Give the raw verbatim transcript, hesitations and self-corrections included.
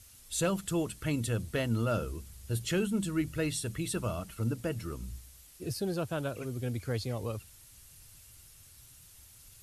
Self-taught painter Ben Lowe has chosen to replace a piece of art from the bedroom. As soon as I found out we were going to be creating artwork